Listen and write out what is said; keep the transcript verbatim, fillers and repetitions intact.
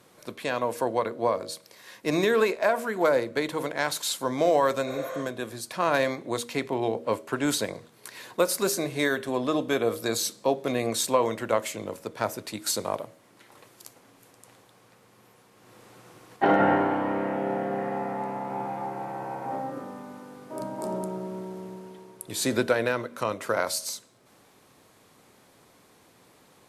the piano for what it was. In nearly every way, Beethoven asks for more than an instrument of his time was capable of producing. Let's listen here to a little bit of this opening slow introduction of the Pathétique Sonata. You see the dynamic contrasts.